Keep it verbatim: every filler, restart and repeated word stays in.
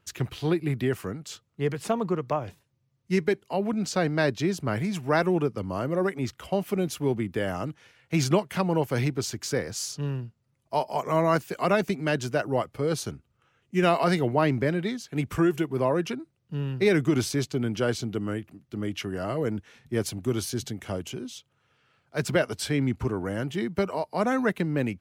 It's completely different. Yeah, but some are good at both. Yeah, but I wouldn't say Madge is, mate. He's rattled at the moment. I reckon his confidence will be down. He's not coming off a heap of success. Mm. I, I, I, th- I don't think Madge is that right person. You know, I think a Wayne Bennett is, and he proved it with Origin. Mm. He had a good assistant in Jason Demetrio, and he had some good assistant coaches. It's about the team you put around you, but I, I don't reckon many